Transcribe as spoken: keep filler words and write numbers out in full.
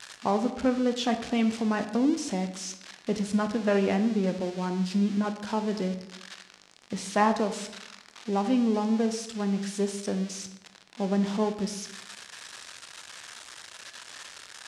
All the privilege I claim for my own sex, it is not a very enviable one, you need not covet it, is that of loving longest when existence or when hope is